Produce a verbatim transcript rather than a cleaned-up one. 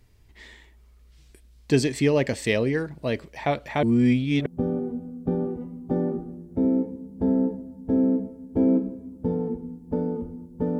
Does it feel like a failure? Like how how we